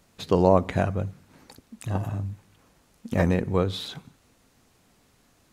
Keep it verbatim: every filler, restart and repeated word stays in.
It's the log cabin. Um, and it was